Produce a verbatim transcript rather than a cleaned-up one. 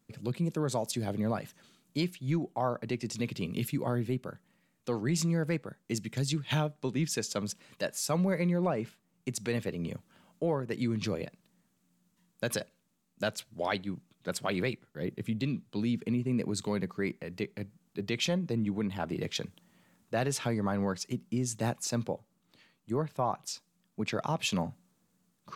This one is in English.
looking at the results you have in your life. If you are addicted to nicotine, if you are a vapor, the reason you're a vapor is because you have belief systems that somewhere in your life it's benefiting you or that you enjoy it. That's it. That's why you that's why you vape, right? If you didn't believe anything that was going to create addi- addiction, then you wouldn't have the addiction. That is how your mind works. It is that simple. Your thoughts, which are optional,